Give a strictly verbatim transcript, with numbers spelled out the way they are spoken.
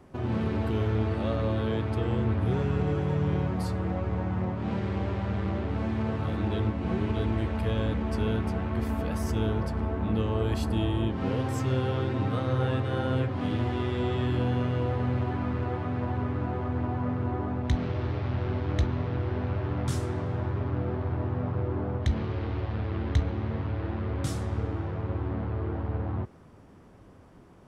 Dunkelheit und Wild, an den Boden gekettet, gefesselt durch die Wurzeln meiner Gier.